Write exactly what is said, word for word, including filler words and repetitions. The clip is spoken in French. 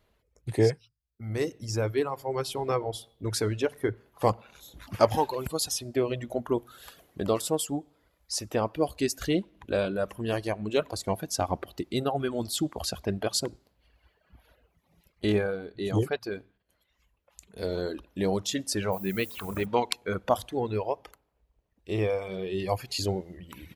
Ok. Mais ils avaient l'information en avance. Donc ça veut dire que, enfin, après encore une fois, ça c'est une théorie du complot, mais dans le sens où c'était un peu orchestré la, la Première Guerre mondiale parce qu'en fait ça a rapporté énormément de sous pour certaines personnes. Et, euh, et en Ok. fait, euh, euh, les Rothschild, c'est genre des mecs qui ont des banques euh, partout en Europe. Et, euh, et en fait, ils ont,